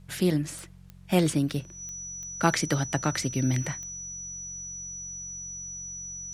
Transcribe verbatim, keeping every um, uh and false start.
Films, Helsinki, kaksituhattakaksikymmentä.